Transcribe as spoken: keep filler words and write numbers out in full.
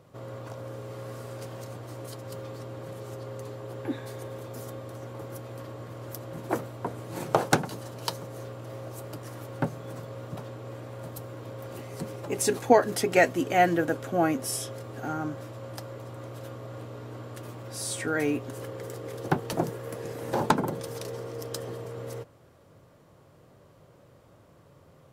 It's important to get the end of the points um, straight.